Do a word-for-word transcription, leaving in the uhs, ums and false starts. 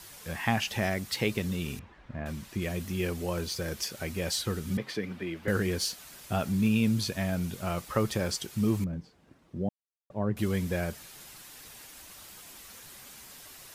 uh, hashtag take a knee. And the idea was that, I guess, sort of mixing the various uh, memes and uh, protest movements, one arguing that